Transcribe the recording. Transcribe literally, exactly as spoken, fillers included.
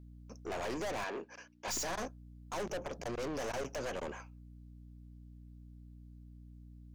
la Vall d'Aran passà al departament de l'Alta Garona.